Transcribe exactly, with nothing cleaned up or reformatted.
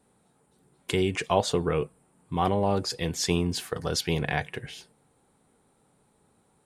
Gage also wrote monologues and scenes for lesbian actors.